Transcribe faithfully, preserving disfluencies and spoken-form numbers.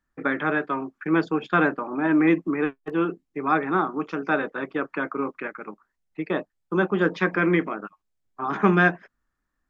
बैठा रहता हूँ, फिर मैं सोचता रहता हूँ, मैं मेरे मेरा जो दिमाग है ना वो चलता रहता है कि अब क्या करूँ अब क्या करूँ। ठीक है, तो मैं कुछ अच्छा कर नहीं पाता। हाँ मैं